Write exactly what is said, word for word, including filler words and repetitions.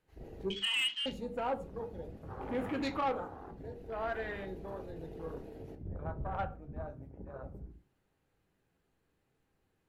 Știți lucruri. Știți cât e coada? Cred că are douăzeci de kilograme. La patru de azi dimineață.